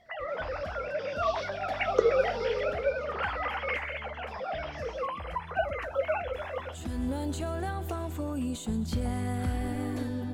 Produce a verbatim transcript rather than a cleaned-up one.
春暖秋凉，仿佛一瞬间，